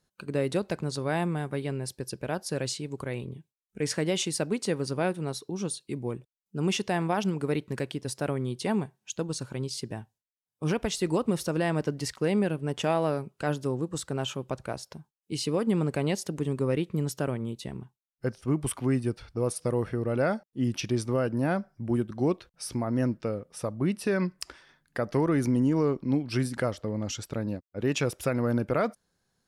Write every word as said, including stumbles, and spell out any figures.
когда идет так называемая военная спецоперация России в Украине. Происходящие события вызывают у нас ужас и боль, но мы считаем важным говорить на какие-то сторонние темы, чтобы сохранить себя. Уже почти год мы вставляем этот дисклеймер в начало каждого выпуска нашего подкаста. И сегодня мы наконец-то будем говорить не на сторонние темы. Этот выпуск выйдет двадцать второго февраля, и через два дня будет год с момента события, которое изменило, ну, жизнь каждого в нашей стране. Речь о специальной военной операции.